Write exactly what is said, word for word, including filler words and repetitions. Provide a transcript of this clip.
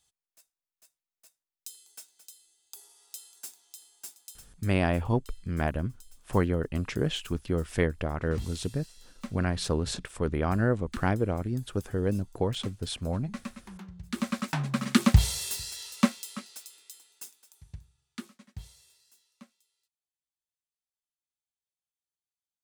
May I hope, madam, for your interest with your fair daughter Elizabeth, when I solicit for the honor of a private audience with her in the course of this morning?